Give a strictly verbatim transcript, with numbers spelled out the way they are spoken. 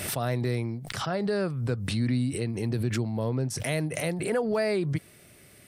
finding kind of the beauty in individual moments and, and in a way,